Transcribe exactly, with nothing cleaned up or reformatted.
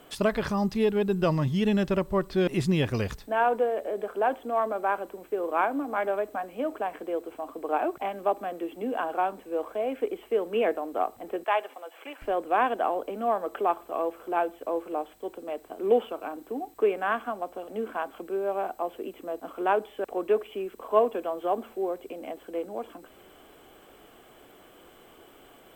strakker gehanteerd werden dan hier in het rapport uh, is neergelegd? Nou, de, de geluidsnormen waren toen veel ruimer, maar daar werd maar een heel klein gedeelte van gebruikt. En wat men dus nu aan ruimte wil geven is veel meer dan dat. En ten tijde van het vliegveld waren er al enorme klachten over geluidsoverlast tot en met losser aan toe. Kun je nagaan wat er nu gaat gebeuren als we iets met een geluidsproductie groter dan Zandvoort in Enschede Noord gaan